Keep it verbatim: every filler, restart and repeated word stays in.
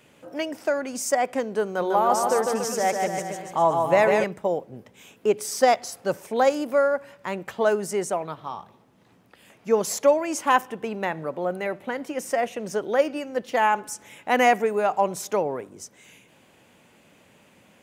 opening thirty second and the last thirty seconds are very important. It sets the flavor and closes on a high. Your stories have to be memorable, and there are plenty of sessions at Lady and the Champs and everywhere on stories.